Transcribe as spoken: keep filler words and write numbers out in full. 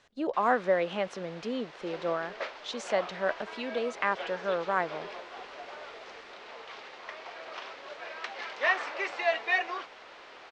"You are very handsome indeed, Theodora," she said to her a few days after her arrival.